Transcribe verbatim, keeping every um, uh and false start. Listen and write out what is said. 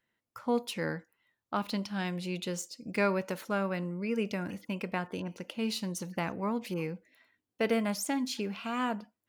culture, oftentimes you just go with the flow and really don't think about the implications of that worldview. But in a sense, you had